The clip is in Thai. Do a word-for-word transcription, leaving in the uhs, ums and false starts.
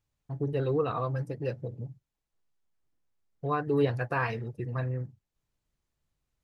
คุณจะรู้เหรอว่ามันจะเกิดผลเพราะว่าดูอย่างกระต่ายถึงมัน